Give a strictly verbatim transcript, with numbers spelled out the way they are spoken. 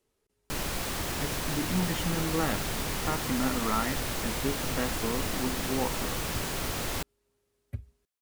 As the Englishmen left, Fatima arrived and filled the vessel with water.